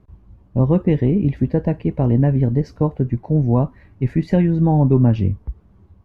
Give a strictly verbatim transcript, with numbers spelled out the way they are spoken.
Repéré, il fut attaqué par les navires d'escorte du convoi et fut sérieusement endommagé.